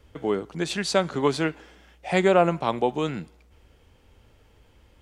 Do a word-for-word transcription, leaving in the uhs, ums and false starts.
보여요. 근데 실상 그것을 해결하는 방법은